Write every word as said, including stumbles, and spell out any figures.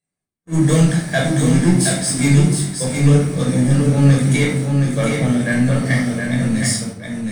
You don't have to reach skill, popular or even on a game, but on random and randomness.